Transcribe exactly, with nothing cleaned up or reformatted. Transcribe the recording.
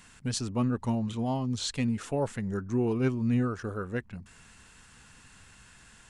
Missus Bundercombe's long, skinny forefinger drew a little nearer to her victim.